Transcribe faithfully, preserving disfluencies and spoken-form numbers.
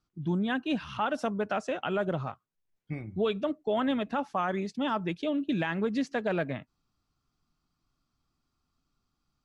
दुनिया की हर सभ्यता से अलग रहा। hmm. वो एकदम कोने में था, फार ईस्ट में। आप देखिए उनकी लैंग्वेजेस तक अलग हैं।